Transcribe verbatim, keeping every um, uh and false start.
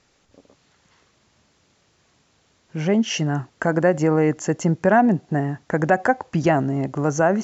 Женщина, когда делается темпераментная, когда как пьяные, глаза